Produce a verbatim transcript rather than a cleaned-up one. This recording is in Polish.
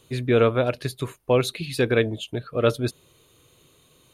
zbiorowe artystów polskich i zagranicznych oraz występów